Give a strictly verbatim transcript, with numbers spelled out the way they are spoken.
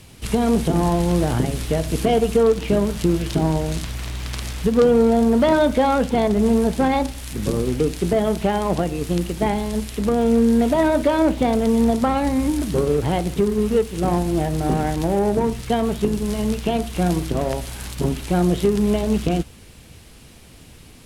Comes all right, got the petticoat short to the song. The bull and the bell cow standing in the flat. The bull dicked the bell cow, what do you think of that? The bull and the bell cow standing in the barn. The bull had a tool that's long and arm. Oh, won't you come a-shooting and you can't come at all. Won't you come a-shooting and you can't.